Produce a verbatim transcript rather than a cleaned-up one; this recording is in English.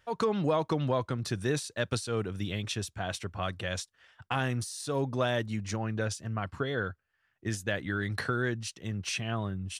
Welcome, welcome, welcome to this episode of the Anxious Pastor Podcast. I'm so glad you joined us, and my prayer is that you're encouraged and challenged